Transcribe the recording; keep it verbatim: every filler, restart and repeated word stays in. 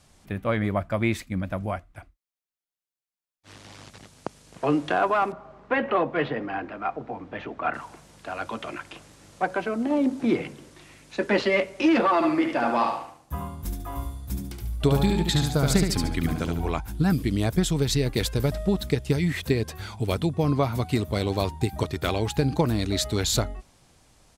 Se toimii vaikka viisikymmentä vuotta. On tää vaan peto pesemään tämä uponpesukarhu täällä kotonakin. Vaikka se on näin pieni. Se pesee ihan mitä vaan. tuhatyhdeksänsataaseitsemänkymmentäluvulla lämpimiä pesuvesiä kestävät putket ja yhteet ovat upon vahva kilpailuvaltti kotitalousten koneellistuessa.